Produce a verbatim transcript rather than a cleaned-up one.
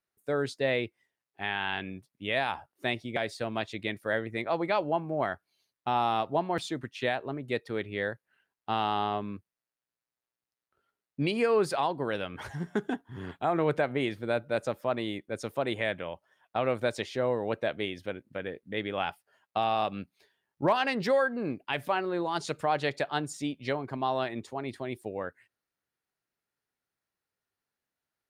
Thursday. And yeah, thank you guys so much again for everything. Oh, we got one more. Uh, one more super chat. Let me get to it here. Um, Neo's algorithm. I don't know what that means, but that that's a funny that's a funny handle. I don't know if that's a show or what that means, but but it made me laugh. Um, Ron and Jordan, I finally launched a project to unseat Joe and Kamala in twenty twenty-four.